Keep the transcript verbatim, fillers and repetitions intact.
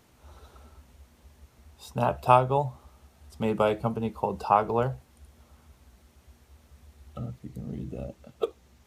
Snap toggle. It's made by a company called Toggler. I don't know if you can read that.